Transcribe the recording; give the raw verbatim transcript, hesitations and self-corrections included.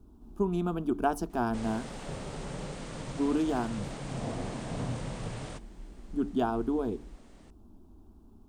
พรุ่งนี้มันเป็นหยุดราชการนะรู้หรือยังหยุดยาวด้วย